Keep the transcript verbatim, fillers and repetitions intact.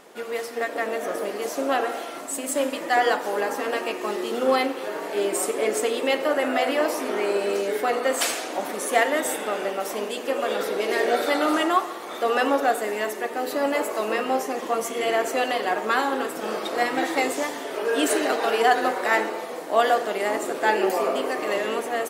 Lluvias y huracanes dos mil diecinueve, sí se invita a la población a que continúen eh, el seguimiento de medios y de fuentes oficiales donde nos indiquen, bueno, si viene algún fenómeno, tomemos las debidas precauciones, tomemos en consideración el armado, nuestra mochila de emergencia, y si la autoridad local o la autoridad estatal nos indica que debemos de